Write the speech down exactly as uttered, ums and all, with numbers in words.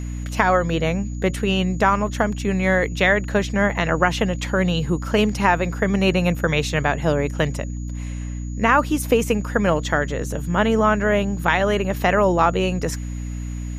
tower meeting between Donald Trump Junior, Jared Kushner, and a Russian attorney who claimed to have incriminating information about Hillary Clinton. Now he's facing criminal charges of money laundering, violating a federal lobbying disclosure.